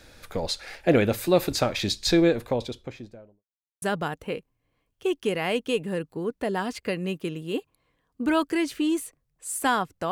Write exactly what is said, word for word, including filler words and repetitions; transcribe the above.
of course. Anyway, the fluff attaches to it, of course, just pushes down on the बात है कि किराए के घर को तलाश करने के लिए ब्रोकरेज फीस साफ तौर